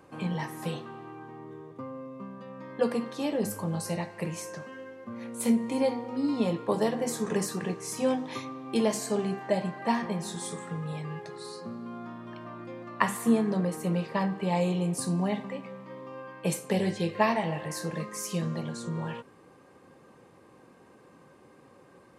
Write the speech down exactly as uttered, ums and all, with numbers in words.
en la fe. Lo que quiero es conocer a Cristo, sentir en mí el poder de su resurrección y la solidaridad en sus sufrimientos. Haciéndome semejante a Él en su muerte, espero llegar a la resurrección de los muertos.